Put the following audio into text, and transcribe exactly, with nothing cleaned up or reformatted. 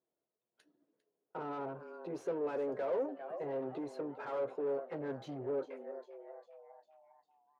Uh, do some letting go and do some powerful energy work.